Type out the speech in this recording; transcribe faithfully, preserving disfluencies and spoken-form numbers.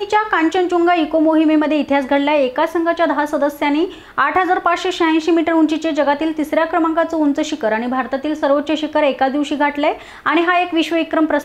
Kanchenjunga eco मोहिमेमध्ये इतिहास घडला। एका संघाच्या दहा सदस्यांनी आठ हजार पाचशे शहाऐंशी मीटर उंचीचे जगातील तिसऱ्या क्रमांकाचे उंच शिखर आणि भारतातील सर्वोच्च शिखर एका दिवशी गाठले आणि हा एक विश्वविक्रम